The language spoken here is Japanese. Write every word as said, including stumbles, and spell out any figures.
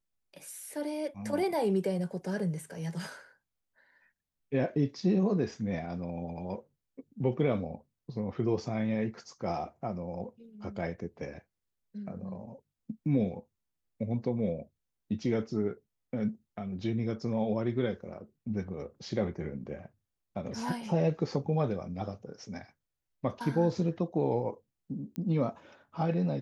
え、それ、取れあないみたいなことあるんですか、宿？いや、一応ですね、あの、僕らもその不動産屋いくつか、あの、うん、抱えてて、うん、あうん。の、もう、本当もう、いちがつ、えあの、じゅうにがつの終わりぐらいから全部調べてるんで、あの、さはい。最悪そこまではなかったですね。まあ、希望あするとこには入れない